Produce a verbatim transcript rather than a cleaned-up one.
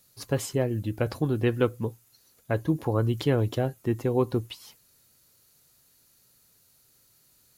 spatial du patron de développement, à tout pour indiquer un cas d'hétérotopie.